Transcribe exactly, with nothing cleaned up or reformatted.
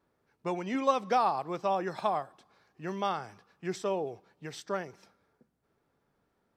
But when you love God with all your heart, your mind, your soul, your strength,